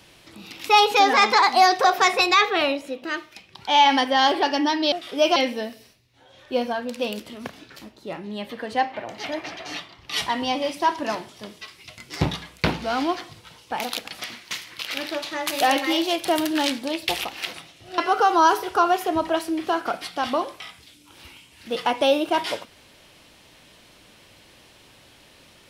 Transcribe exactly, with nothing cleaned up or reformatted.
Gente, eu, já tô, eu tô fazendo a verse, tá? É, mas ela joga na mesa. E eu jogo dentro. Aqui, ó. A minha ficou já pronta. A minha já está pronta. Vamos para a próxima. Eu tô fazendo Aqui mais... já temos mais dois pacotes. Daqui a pouco eu mostro qual vai ser o meu próximo pacote, tá bom? Até daqui a pouco.